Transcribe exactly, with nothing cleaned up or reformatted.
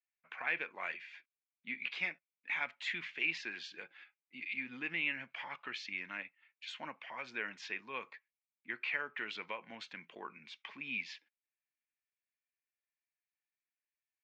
private life. You, you can't have two faces. Uh, you, you're living in hypocrisy. And I just want to pause there and say, look, your character is of utmost importance. Please